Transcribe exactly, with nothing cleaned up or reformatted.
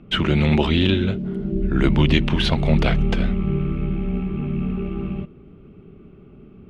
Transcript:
Sous le nombril, le bout des pouces en contact.